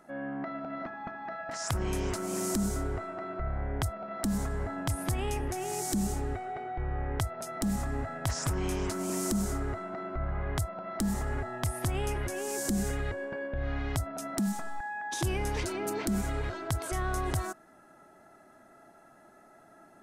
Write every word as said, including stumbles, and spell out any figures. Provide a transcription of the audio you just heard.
Sleep.